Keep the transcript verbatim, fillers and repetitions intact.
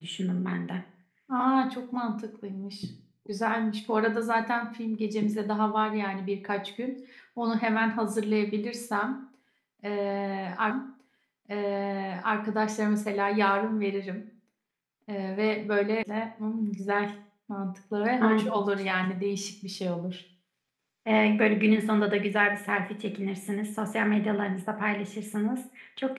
düşündüm ben de. A! Çok mantıklıymış. Güzelmiş. Bu arada zaten film gecemize daha var yani birkaç gün. Onu hemen hazırlayabilirsem, eee, ar eee, arkadaşlarıma mesela yarın veririm. Eee, ve böyle hımm, güzel, mantıklı ve hoş Aynen. olur yani değişik bir şey olur. Eee, böyle günün sonunda da güzel bir selfie çekinirsiniz, sosyal medyalarınızda paylaşırsınız. Çok